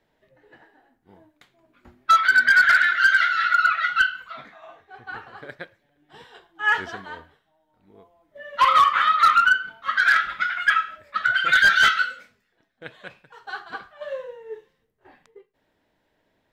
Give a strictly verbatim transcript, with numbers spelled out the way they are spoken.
어. 그래서 뭐, 뭐.